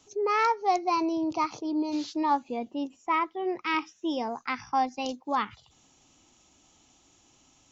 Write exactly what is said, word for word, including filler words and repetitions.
Na fydden ni'n gallu mynd nofio dydd Sadwrn a Sul achos ei gwallt.